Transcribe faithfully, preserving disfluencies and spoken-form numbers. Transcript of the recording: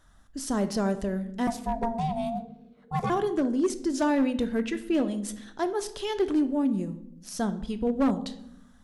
Besides, Arthur, as for the minute, without in the least desiring to hurt your feelings, I must candidly warn you, some people won't.